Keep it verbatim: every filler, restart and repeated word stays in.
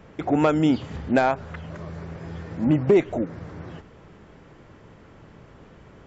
ekomami na mibeko